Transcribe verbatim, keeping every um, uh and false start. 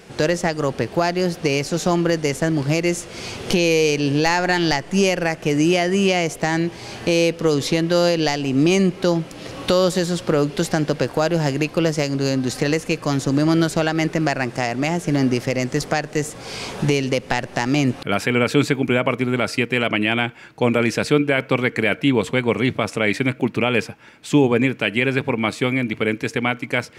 Sectores agropecuarios, de esos hombres, de esas mujeres que labran la tierra, que día a día están eh, produciendo el alimento, todos esos productos tanto pecuarios, agrícolas y agroindustriales que consumimos no solamente en Barrancabermeja, sino en diferentes partes del departamento. La celebración se cumplirá a partir de las siete de la mañana con realización de actos recreativos, juegos, rifas, tradiciones culturales, souvenir, talleres de formación en diferentes temáticas